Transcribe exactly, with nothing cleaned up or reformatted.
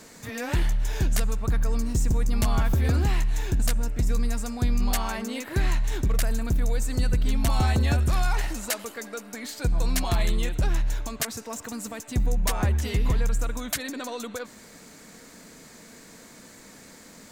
Забыл, покакал у меня сегодня маффин. Забыл, отпиздил меня за мой маник. Брутальный мафиози меня такие манят. Забыл, когда дышит, он майнит. Он просит ласково называть его батей. Коля расторгую, фирменовал любэ.